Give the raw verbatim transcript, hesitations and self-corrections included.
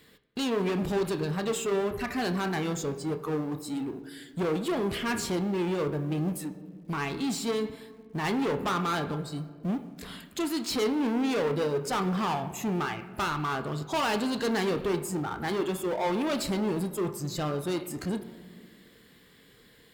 例如原 po 这个，他就说他看了他男友手机的购物记录，有用他前女友的名字买一些男友爸妈的东西，嗯，就是前女友的账号去买爸妈的东西。后来就是跟男友对峙嘛，男友就说哦，因为前女友是做直销的，所以只可是